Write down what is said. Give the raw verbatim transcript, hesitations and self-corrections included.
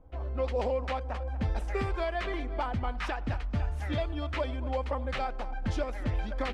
No go hold water. I still gotta be bad man chatter. Same youth where you know from the gutter. Just the